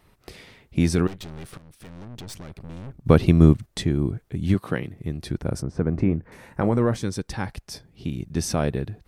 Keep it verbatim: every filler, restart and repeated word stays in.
He's originally from Finland, just like me, but he moved to Ukraine in two thousand seventeen. And when the Russians attacked, he decided